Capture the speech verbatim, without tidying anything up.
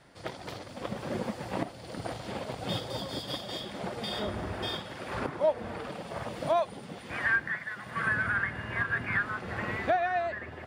Oh! Oh! ¡Hey, hey, hey!